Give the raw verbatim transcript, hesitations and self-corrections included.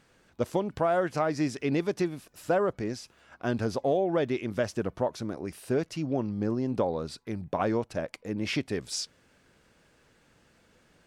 The fund prioritises innovative therapies and has already invested approximately thirty-one million dollars in biotech initiatives.